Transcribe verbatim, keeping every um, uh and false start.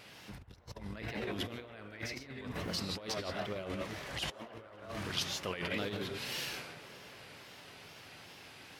It was going to be one of our mates again, but listen, the boys got that well. We're still out. We're still out.